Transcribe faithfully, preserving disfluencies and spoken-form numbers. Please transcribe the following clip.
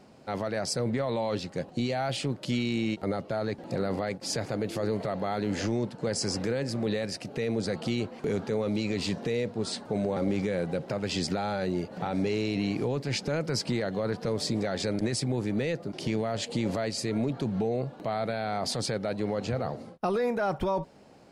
avaliação biológica. E acho que a Natália, ela vai certamente fazer um trabalho junto com essas grandes mulheres que temos aqui. Eu tenho amigas de tempos, como a amiga deputada Gislaine, a Meire, outras tantas que agora estão se engajando nesse movimento, que eu acho que vai ser muito bom para a sociedade de um modo geral. Além da atual